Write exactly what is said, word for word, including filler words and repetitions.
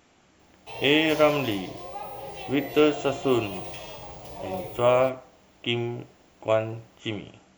A. Ramli, Victor Sassoon and Chua Gim Guan Jimmy